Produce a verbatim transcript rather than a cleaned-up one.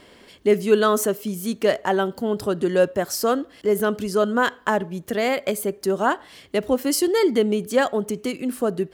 Les violences physiques à l'encontre de leurs personnes, les emprisonnements arbitraires, et cetera. Les professionnels des médias ont été une fois de